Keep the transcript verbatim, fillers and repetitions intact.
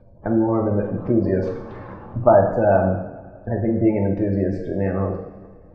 I'm more of an enthusiast, but um, I think being an enthusiast now